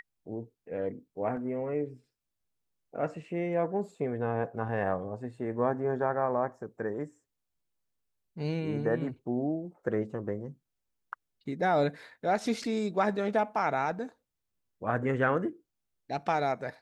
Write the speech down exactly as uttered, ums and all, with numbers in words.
O, é, Guardiões. Eu assisti alguns filmes na, na real. Eu assisti Guardiões da Galáxia três e Hum, Deadpool três também, né? que da hora. Eu assisti Guardiões da Parada. Guardiões de onde? Da Parada.